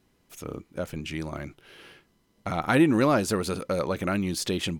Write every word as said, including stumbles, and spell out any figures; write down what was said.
the F and G line. Uh, I didn't realize there was a, a like an unused station